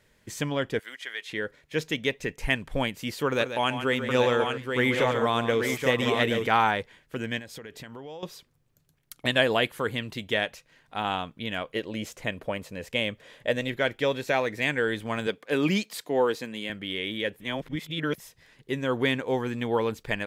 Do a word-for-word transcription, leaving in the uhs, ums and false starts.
similar to Vucevic here, just to get to ten points. He's sort of that, that Andre, Andre Miller, Andre Rajon Rondo, Rondo, steady Rondo. Eddie guy for the Minnesota Timberwolves. And I like for him to get, um, you know, at least ten points in this game. And then you've got Gilgeous-Alexander, who's one of the elite scorers in the N B A. He had, you know, three leaders in their win over the New Orleans